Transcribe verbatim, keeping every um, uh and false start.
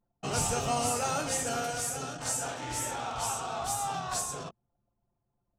استقال من